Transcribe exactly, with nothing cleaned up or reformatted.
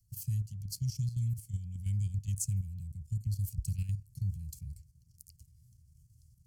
fällt die Bezuschussung für November und Dezember in der Überbrückungshilfe drei komplett weg.